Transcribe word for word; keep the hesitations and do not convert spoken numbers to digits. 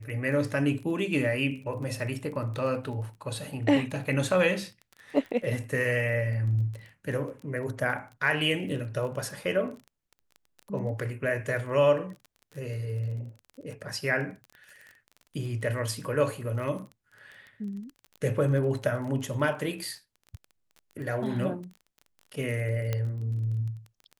primero Stanley Kubrick y de ahí vos me saliste con todas tus cosas incultas que no sabes. Este, pero me gusta Alien, el octavo pasajero, como película de terror eh, espacial y terror psicológico, ¿no? Después me gusta mucho Matrix, la Ajá. uno, que,